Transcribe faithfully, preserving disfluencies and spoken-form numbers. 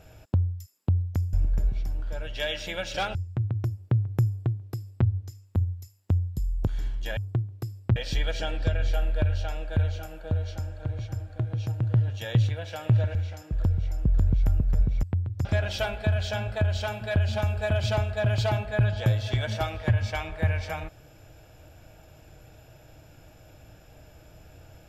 Jai Shiva Shankar, Jai Shiva Shankar, Shankar, Shankar, Shankar, Shankar, Shankar, Shankar, Jai Shiva Shankar, Shankar, Shankar, Shankar, Shankar, Shankar, Shankar, Shankar, Shankar, Jai Shiva Shankar, Shankar, Shankar.